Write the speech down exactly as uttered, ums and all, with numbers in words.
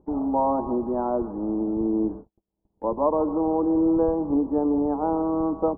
الله بعزيز وبرزوا لله جميعا